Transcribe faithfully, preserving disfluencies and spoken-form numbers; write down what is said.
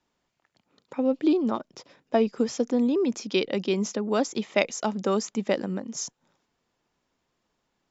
probably not but we could certainly mitigate against the worst effects of those developments